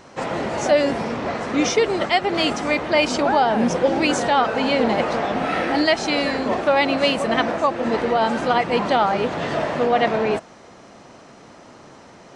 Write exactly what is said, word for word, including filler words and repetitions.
So you shouldn't ever need to replace your worms or restart the unit unless you, for any reason, have a problem with the worms, like they died for whatever reason.